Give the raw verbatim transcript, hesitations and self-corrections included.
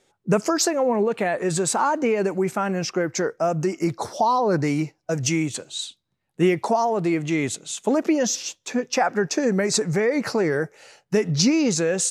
The first thing I want to look at is this idea that we find in Scripture of the equality of Jesus. The equality of Jesus. Philippians chapter two makes it very clear that Jesus